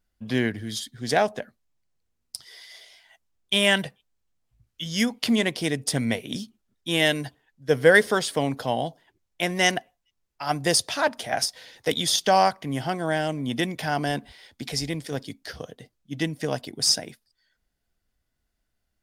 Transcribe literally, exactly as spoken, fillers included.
dude who's who's out there. And you communicated to me in the very first phone call and then on this podcast that you stalked and you hung around and you didn't comment because you didn't feel like you could. You didn't feel like it was safe.